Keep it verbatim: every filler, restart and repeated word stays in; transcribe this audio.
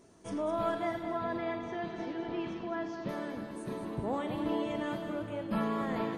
More than one answer to these questions, pointing me in a crooked line.